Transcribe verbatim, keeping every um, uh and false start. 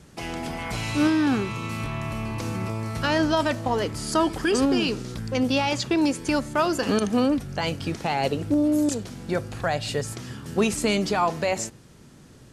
Mmm. I love it, Paula. It's so crispy. Mm. And the ice cream is still frozen. Mm-hmm. Thank you, Patty. Mm. You're precious. We send y'all best